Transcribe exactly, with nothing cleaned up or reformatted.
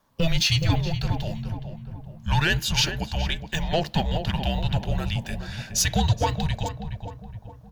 Omicidio a Monterotondo. Lorenzo Sciacquatori è morto a Monterotondo dopo una lite, secondo quanto ricostruito.